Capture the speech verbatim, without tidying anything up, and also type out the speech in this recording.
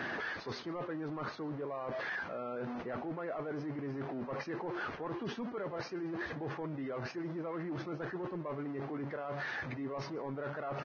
co s těma penězma chcou dělat, jakou mají averzi k riziku. Pak si jako portu super, pak si lidi, nebo fondy, ale si lidi založí, už jsme taky o tom bavili několikrát, kdy vlastně Ondra Krát